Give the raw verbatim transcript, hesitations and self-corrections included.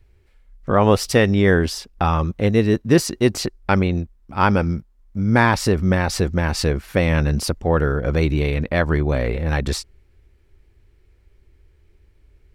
for almost ten years. Um, and it, it this it's I mean, I'm a massive, massive, massive fan and supporter of A D A in every way. And I just